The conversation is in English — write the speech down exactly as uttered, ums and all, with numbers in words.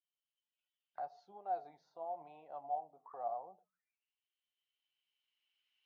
As soon as he saw me among the crowd,